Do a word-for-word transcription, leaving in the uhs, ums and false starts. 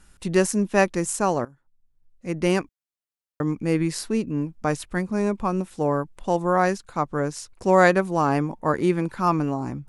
To disinfect a cellar, a damp may be sweetened by sprinkling upon the floor pulverized copperas, chloride of lime, or even common lime.